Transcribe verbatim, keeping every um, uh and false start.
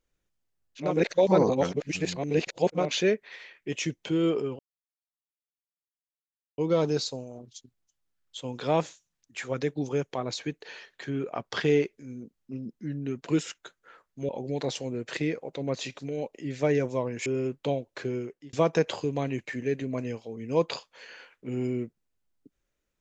في المملكة كبرى آه، auch möglich في المملكة Grand Marché et tu peux euh, regarder son, son, son graphe. Tu vas découvrir par la suite que après une, une- une brusque mo- augmentation de prix, automatiquement, il va y avoir une chute. Euh, Donc, euh, il va être manipulé d'une manière ou une autre. Euh,